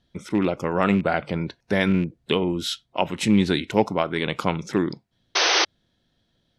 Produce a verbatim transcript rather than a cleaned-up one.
through like a running back, and then those opportunities that you talk about, they're going to come through.